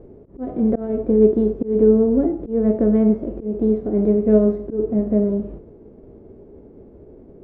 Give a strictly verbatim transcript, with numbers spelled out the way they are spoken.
What indoor activities do you do? What do you recommend as activities for individuals, group, and family?